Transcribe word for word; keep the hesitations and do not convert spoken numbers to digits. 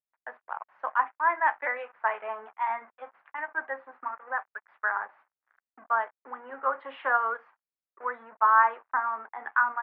as well. So I find that very exciting, and it's kind of the business model that works for us. But when you go to shows where you buy from an online